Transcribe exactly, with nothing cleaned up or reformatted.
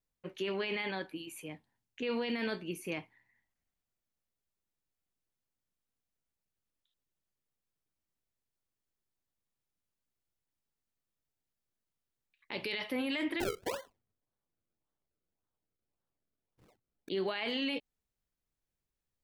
Qué buena noticia, qué buena noticia. ¿A qué horas tenéis la entrevista? Igual